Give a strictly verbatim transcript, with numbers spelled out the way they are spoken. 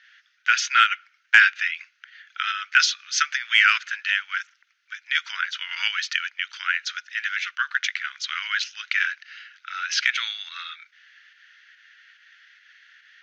that's not a bad thing. Um, that's something we often do with, with new clients, what we always do with new clients with individual brokerage accounts. We always look at uh, schedule um,